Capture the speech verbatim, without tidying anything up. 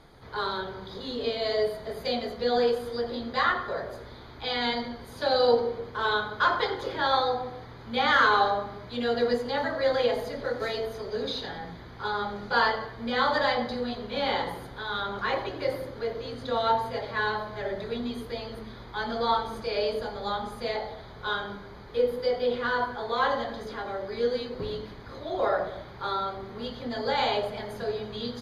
Um, he is the same as Billy, slipping backwards. And so um, up until now, you know, there was never really a super great solution. Um, but now that I'm doing this, um, I think this, with these dogs that have, that are doing these things on the long stays, on the long sit, um, it's that they have, a lot of them just have a really weak core, um, weak in the legs, and so you need to